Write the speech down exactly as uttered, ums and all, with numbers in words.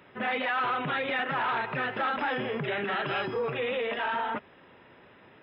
దయామయ రాక్షస భంజన రఘువీర